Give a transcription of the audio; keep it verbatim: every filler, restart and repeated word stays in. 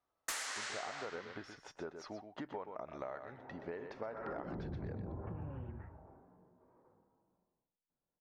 Unter anderem besitzt der Zoo Gibbon-Anlagen, die weltweit beachtet werden.